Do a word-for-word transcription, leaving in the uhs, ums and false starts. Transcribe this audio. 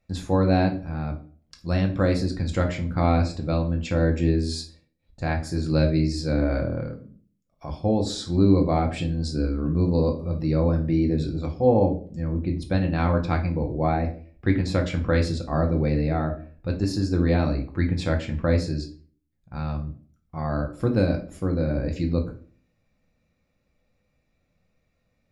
for that. Uh, land prices, construction costs, development charges, taxes, levies, uh, a whole slew of options, the removal of the O M B. There's, there's a whole, you know, we could spend an hour talking about why pre-construction prices are the way they are, but this is the reality. Pre-construction prices um, are, for the, for the, if you look